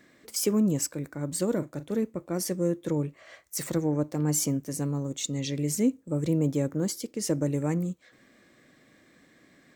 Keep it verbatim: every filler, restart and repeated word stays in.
Всего несколько обзоров, которые показывают роль цифрового томосинтеза молочной железы во время диагностики заболеваний